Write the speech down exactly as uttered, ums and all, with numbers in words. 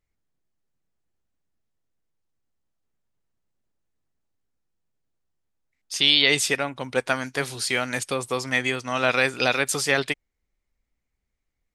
Sí, ya hicieron completamente fusión estos dos medios, ¿no? La red, la red social